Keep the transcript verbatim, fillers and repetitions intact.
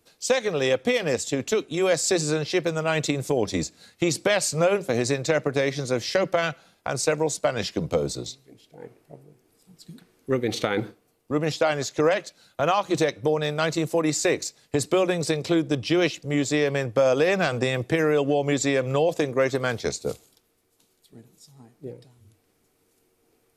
Secondly, a pianist who took U S citizenship in the nineteen forties. He's best known for his interpretations of Chopin and several Spanish composers. Rubinstein, probably. That's good. Rubinstein. Rubinstein is correct. An architect born in nineteen forty-six. His buildings include the Jewish Museum in Berlin and the Imperial War Museum North in Greater Manchester. It's right outside. Yeah.